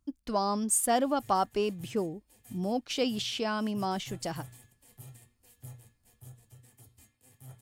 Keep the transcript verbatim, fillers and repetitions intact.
ತ್ವಾಂ ಸರ್ವ ಪಾಪೇಭ್ಯೋ ಮೋಕ್ಷಯಿಷ್ಯಾಮಿ ಮಾ ಶುಚಃ।